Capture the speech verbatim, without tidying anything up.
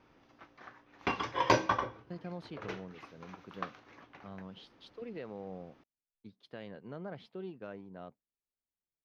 絶対楽しいと思うんですよね、僕じゃあ、あの、ひ一人でも行きたいな、なんなら一人がいいな